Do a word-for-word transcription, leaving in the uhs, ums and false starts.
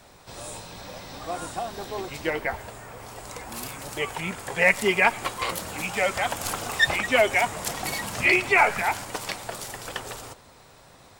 G-Joker. Back deep, back digger. G-Joker. G-Joker. G-Joker.